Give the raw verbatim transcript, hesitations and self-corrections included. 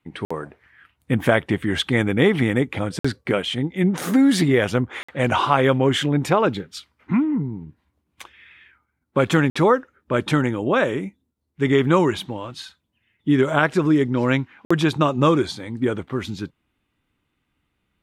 toward. In fact, if you're Scandinavian, it counts as gushing enthusiasm and high emotional intelligence. Hmm. By turning toward, by turning away, they gave no response, either actively ignoring or just not noticing the other person's attention.